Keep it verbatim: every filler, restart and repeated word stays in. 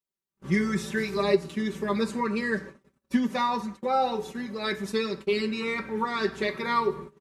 Used Street Glides to choose from. This one here, two thousand twelve Street Glide for sale, Candy Apple Red. Check it out.